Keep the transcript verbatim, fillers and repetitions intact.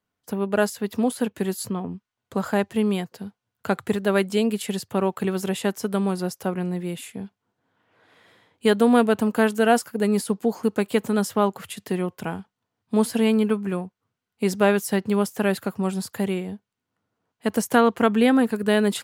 Выбрасывать мусор перед сном — плохая примета. Как передавать деньги через порог или возвращаться домой за оставленной вещью. Я думаю об этом каждый раз, когда несу пухлые пакеты на свалку в четыре утра. Мусор я не люблю. Избавиться от него стараюсь как можно скорее. Это стало проблемой, когда я начала